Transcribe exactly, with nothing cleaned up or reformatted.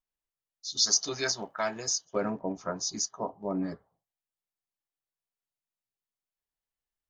Sus estudios vocales fueron con Francisco Bonet.